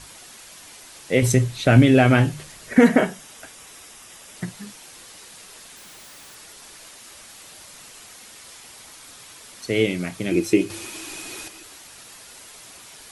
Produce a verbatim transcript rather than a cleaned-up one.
Ese, Lamine Yamal. Sí, me imagino que sí.